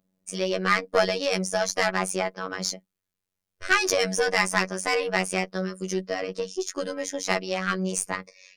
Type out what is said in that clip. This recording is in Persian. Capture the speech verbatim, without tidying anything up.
وسیله من بالای امضاش در وصیت‌نامشه. پنج امضا در سرتاسر این وصیت‌نامه وجود داره که هیچ کدومشون شبیه هم نیستن.